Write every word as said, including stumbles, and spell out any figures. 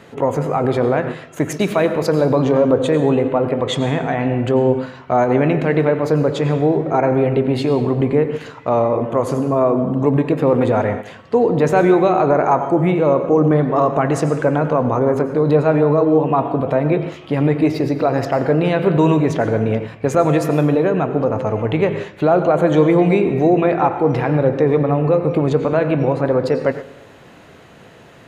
Process आगे चल रहा है। पैंसठ परसेंट लगभग जो है बच्चे वो लेखपाल के पक्ष में हैं एंड जो रिमेनिंग पैंतीस परसेंट बच्चे हैं वो आरआरबी, एनटीपीसी और ग्रुप डी के प्रोसेस ग्रुप डी के फेवर में जा रहे हैं। तो जैसा भी होगा, अगर आपको भी पोल में पार्टिसिपेट करना है तो आप भाग ले सकते हो। जैसा भी होगा वो हम आपको बताएंगे कि हमें किस चीज़ की क्लासेस स्टार्ट करनी है या फिर दोनों की स्टार्ट करनी है। जैसा मुझे समय मिलेगा मैं आपको बताता रहूँगा, ठीक है। फिलहाल क्लासेस जो भी होंगी वो मैं आपको ध्यान में रखते हुए बनाऊँगा, क्योंकि मुझे पता है कि बहुत सारे बच्चे